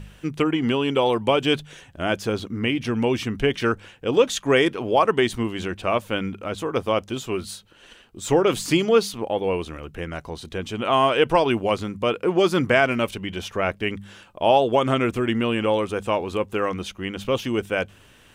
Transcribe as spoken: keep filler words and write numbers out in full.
thirty million dollars budget. That says major motion picture. It looks great. Water-based movies are tough, and I sort of thought this was sort of seamless, although I wasn't really paying that close attention. Uh, it probably wasn't, but it wasn't bad enough to be distracting. All one hundred thirty million dollars I thought was up there on the screen, especially with that